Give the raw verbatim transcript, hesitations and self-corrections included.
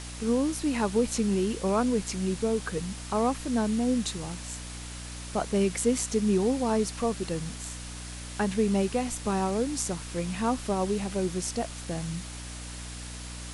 Rules we have wittingly or unwittingly broken are often unknown to us, but they exist in the all-wise providence, and we may guess by our own suffering how far we have overstepped them.